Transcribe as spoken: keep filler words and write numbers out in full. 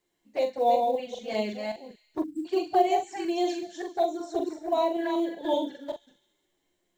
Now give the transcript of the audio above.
teto higiene, porque parece mesmo que já estás a sobrevoar Londres.